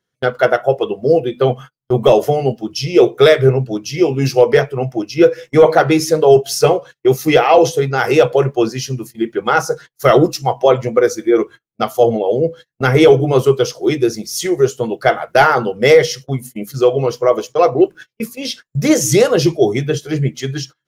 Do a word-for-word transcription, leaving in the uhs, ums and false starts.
na época da Copa do Mundo, então o Galvão não podia, o Kleber não podia, o Luiz Roberto não podia, eu acabei sendo a opção, eu fui à Áustria e narrei a pole position do Felipe Massa, foi a última pole de um brasileiro na Fórmula um, narrei algumas outras corridas em Silverstone, no Canadá, no México, enfim, fiz algumas provas pela Globo e fiz dezenas de corridas transmitidas